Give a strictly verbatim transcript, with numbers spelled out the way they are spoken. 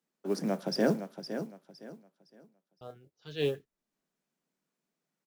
생각하세요? 생각하세요? 생각하세요? 생각하세요? 난 사실